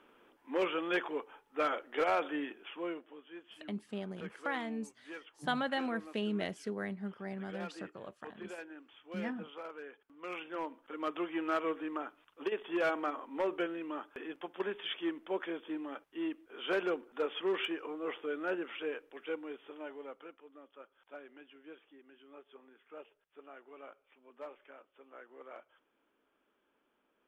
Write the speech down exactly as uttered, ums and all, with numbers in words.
and family and friends. Some of them were famous who were in her grandmother's circle of friends. Yeah. litijama, modbenima i po političkim pokretima i željom da sruši ono što je najljepše, po čemu je Crna Gora prepoznata, taj međuvjerski i međunacionalni sklas Crna Gora, slobodarska Crna Gora.